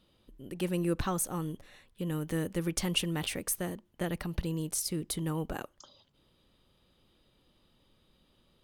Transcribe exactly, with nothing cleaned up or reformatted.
giving you a pulse on, you know, the, the retention metrics that, that a company needs to, to know about?